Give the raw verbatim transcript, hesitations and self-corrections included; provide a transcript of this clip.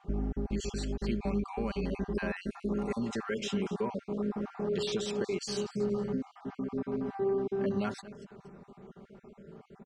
you just keep on going, and uh, any direction you go, it's just space and nothing.